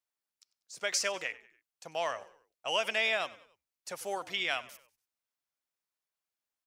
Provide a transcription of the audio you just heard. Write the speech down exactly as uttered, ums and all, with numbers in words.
Specs Tailgate, tomorrow, eleven A M to four P M